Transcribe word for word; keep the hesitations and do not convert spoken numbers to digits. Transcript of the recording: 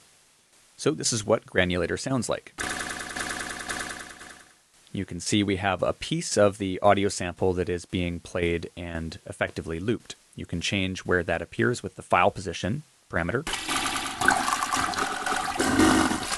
So this is what Granulator sounds like. You can see we have a piece of the audio sample that is being played and effectively looped. You can change where that appears with the file position parameter.